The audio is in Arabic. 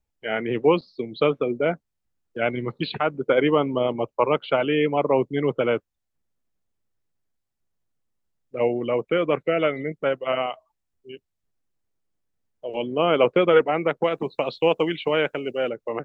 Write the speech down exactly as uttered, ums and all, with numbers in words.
يعني بص المسلسل ده، يعني مفيش حد تقريبا ما ما اتفرجش عليه مره واثنين وثلاثه. لو لو تقدر فعلا ان انت يبقى، والله لو تقدر يبقى عندك وقت، بس اصل هو طويل شويه خلي بالك، فما